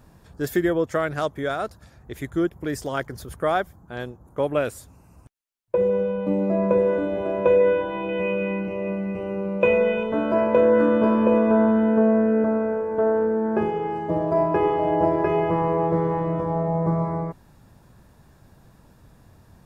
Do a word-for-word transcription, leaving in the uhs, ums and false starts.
This video will try and help you out. If you could, please like and subscribe, and God bless.